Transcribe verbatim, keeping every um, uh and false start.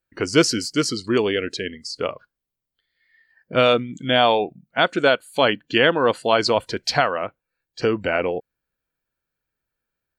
because this is this is really entertaining stuff. Um, now, after that fight, Gamera flies off to Terra to battle